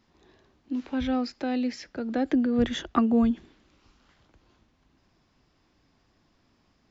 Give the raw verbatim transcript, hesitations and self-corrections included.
ну пожалуйста алиса когда ты говоришь огонь